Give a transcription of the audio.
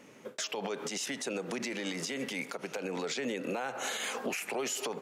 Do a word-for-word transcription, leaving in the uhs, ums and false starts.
чтобы действительно выделили деньги, капитальные вложения на устройство